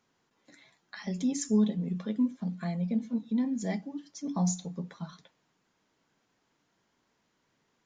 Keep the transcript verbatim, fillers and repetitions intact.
All dies wurde im Übrigen von einigen von Ihnen sehr gut zum Ausdruck gebracht.